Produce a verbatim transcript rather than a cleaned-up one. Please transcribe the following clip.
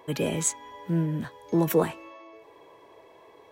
It is. Mmm, lovely.